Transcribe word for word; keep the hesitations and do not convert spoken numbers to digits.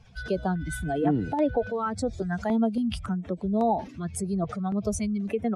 聞けたんですが、やっぱりここはちょっと中山元気監督の、まあ、次の熊本戦に向けての